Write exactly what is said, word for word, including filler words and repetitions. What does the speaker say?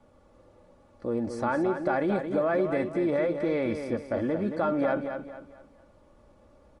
तो इंसानी तारीख गवाही देती है कि इससे पहले भी कामयाब